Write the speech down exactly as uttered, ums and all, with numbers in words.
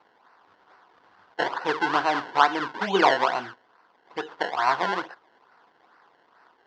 Das hört sich nach einem fahrenden Kugellager an. Jetzt verärgern?